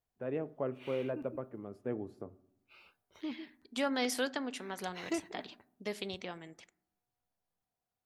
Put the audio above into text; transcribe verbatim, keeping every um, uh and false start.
Daria, ¿cuál fue la etapa que más te gustó? Yo me disfruté mucho más la universitaria, definitivamente.